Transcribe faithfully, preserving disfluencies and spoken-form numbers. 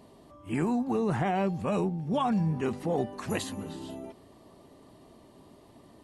You will have a wonderful Christmas.